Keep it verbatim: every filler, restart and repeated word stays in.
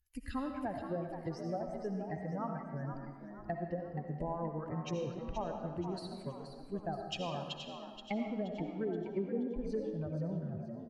The contract rent is less than the economic rent. Evidently, the borrower enjoys part of the usufruct without charge, and to that degree is in the position of an owner.